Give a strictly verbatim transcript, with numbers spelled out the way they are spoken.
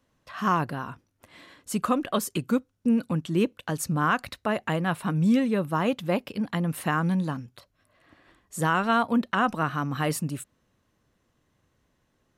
Hagar. Sie kommt aus Ägypten und lebt als Magd bei einer Familie weit weg in einem fernen Land. Sarah und Abraham heißen die